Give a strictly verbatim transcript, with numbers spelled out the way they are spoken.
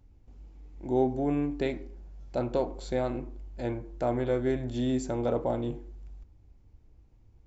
Goh Boon Teck, Tan Tock San and Thamizhavel G Sarangapani